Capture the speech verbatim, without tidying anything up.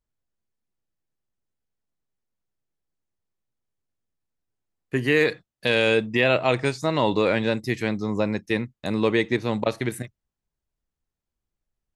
Peki e, diğer arkadaşlar ne oldu? Önceden Twitch oynadığını zannettiğin. Yani lobi ekleyip sonra başka birisine...